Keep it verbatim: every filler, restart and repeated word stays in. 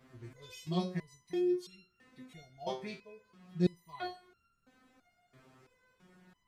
because smoke has a tendency to kill more people than fire.